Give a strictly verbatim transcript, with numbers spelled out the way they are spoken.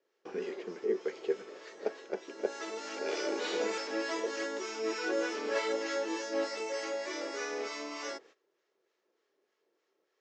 You can be wicked.